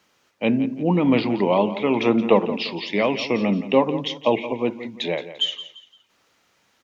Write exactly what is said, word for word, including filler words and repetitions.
En una mesura o altra, els entorns socials són entorns alfabetitzats.